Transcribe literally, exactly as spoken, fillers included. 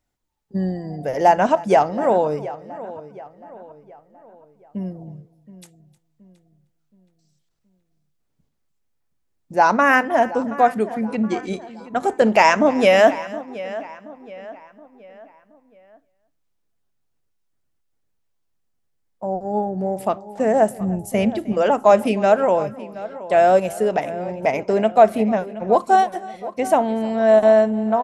Ừm, vậy là nó hấp dẫn rồi. Ừm. Dã man hả? Tôi không coi được phim kinh dị. Nó có tình cảm không nhỉ? Ồ, mô Phật, thế là xém chút nữa là coi phim đó rồi. Trời ơi, ngày xưa bạn bạn tôi nó coi phim Hàn Quốc á, cái xong ờ, nó